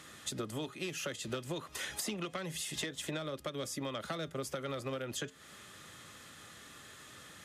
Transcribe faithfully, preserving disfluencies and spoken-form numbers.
do dwóch i sześć do dwóch. W singlu pań w ćwierćfinale odpadła Simona Halep, rozstawiona z numerem trzecim.